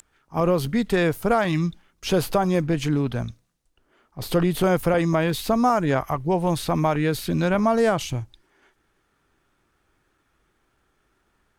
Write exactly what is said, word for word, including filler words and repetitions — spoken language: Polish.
a rozbity Efraim przestanie być ludem. A stolicą Efraima jest Samaria, a głową Samarii jest syn Remaliasza.